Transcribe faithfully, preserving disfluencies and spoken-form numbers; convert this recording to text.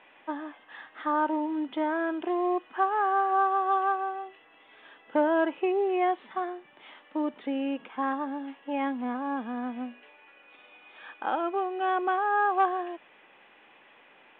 harum dan rupa, perhiasan putri kayangan, oh bunga mawar